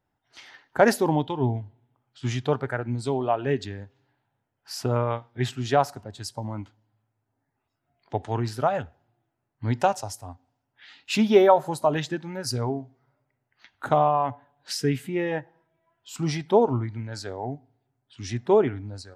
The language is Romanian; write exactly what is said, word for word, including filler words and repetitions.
Care este următorul slujitor pe care Dumnezeu îl alege să îi slujească pe acest pământ? Poporul Israel. Nu uitați asta. Și ei au fost aleși de Dumnezeu ca să-i fie slujitorul lui Dumnezeu, slujitorii lui Dumnezeu,